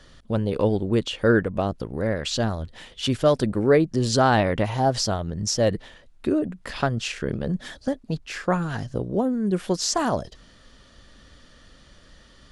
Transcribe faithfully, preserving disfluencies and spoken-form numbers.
When the old witch heard about the rare salad, she felt a great desire to have some, and said, "Good countryman, let me try the wonderful salad."